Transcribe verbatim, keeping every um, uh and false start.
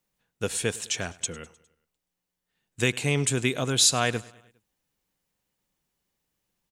The fifth chapter. They came to the other side of